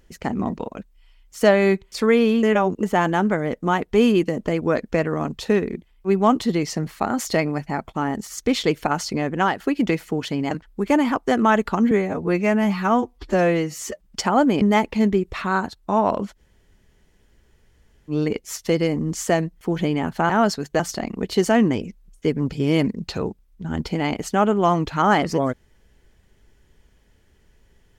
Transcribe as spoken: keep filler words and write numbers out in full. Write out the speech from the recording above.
came on board. So three is our number. It might be that they work better on two. We want to do some fasting with our clients, especially fasting overnight. If we can do fourteen hours, we're going to help that mitochondria. We're going to help those telomeres. And that can be part of, let's fit in some fourteen hours with fasting, which is only seven p.m. until nine, ten a.m. It's not a long time.